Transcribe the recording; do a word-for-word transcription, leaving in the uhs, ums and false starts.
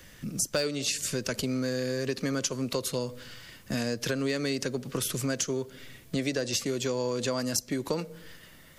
spełnić w takim rytmie meczowym to, co trenujemy i tego po prostu w meczu nie widać, jeśli chodzi o działania z piłką.